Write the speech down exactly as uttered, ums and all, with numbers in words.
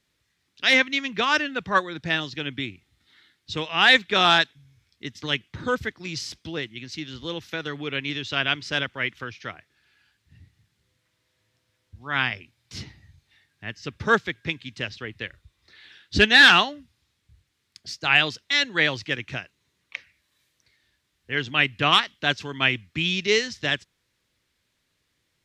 I haven't even got in the part where the panel is going to be. So I've got, it's like perfectly split. You can see there's a little feather wood on either side. I'm set up right first try. Right. That's a perfect pinky test right there. So now, stiles and rails get a cut. There's my dot. That's where my bead is. That's